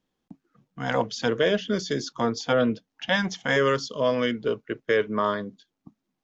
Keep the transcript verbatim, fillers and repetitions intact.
Where observation is concerned, chance favours only the prepared mind.